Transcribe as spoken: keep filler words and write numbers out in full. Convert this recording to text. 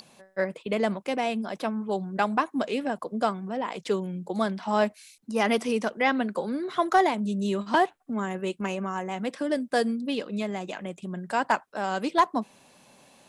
thì đây là một cái bang ở trong vùng Đông Bắc Mỹ và cũng gần với lại trường của mình thôi. Dạo này thì thật ra mình cũng không có làm gì nhiều hết ngoài việc mày mò làm mấy thứ linh tinh. Ví dụ như là dạo này thì mình có tập uh, viết lách một